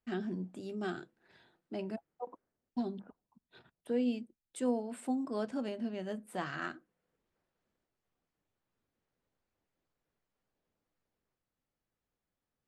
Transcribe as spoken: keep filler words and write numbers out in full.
产很低嘛，每个人都想做，所以就风格特别特别的杂。